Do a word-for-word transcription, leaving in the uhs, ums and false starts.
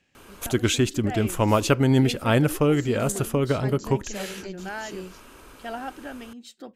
Geschichte mit dem Format. Ich habe mir nämlich eine Folge, die erste Folge angeguckt.